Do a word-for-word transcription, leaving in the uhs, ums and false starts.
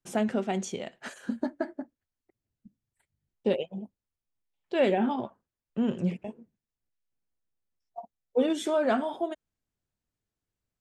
三颗番茄。对对，然后嗯，你说，我就说，然后后面